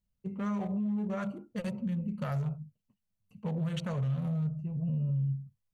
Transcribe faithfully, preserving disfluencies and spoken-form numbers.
ir para algum lugar aqui perto mesmo de casa, tipo algum restaurante, algum